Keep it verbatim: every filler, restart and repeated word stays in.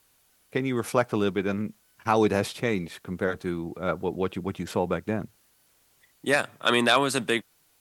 can you reflect a little bit on how it has changed compared to uh, what what you what you saw back then? Yeah, I mean that was a big